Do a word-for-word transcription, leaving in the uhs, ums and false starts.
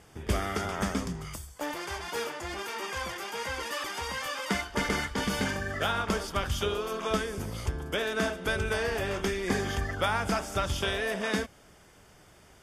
Davos machshuvoy ben ben levish vaz as Hashem